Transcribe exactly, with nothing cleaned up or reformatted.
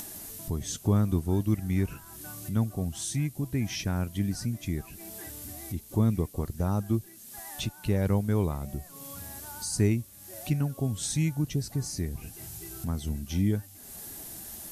pois quando vou dormir, não consigo deixar de lhe sentir, e quando acordado, te quero ao meu lado. Sei que não consigo te esquecer, mas um dia